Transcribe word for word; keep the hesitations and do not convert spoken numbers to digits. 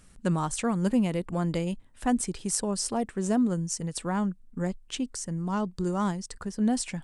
The master, on looking at it one day, fancied he saw a slight resemblance in its round red cheeks and mild blue eyes to Clytemnestra.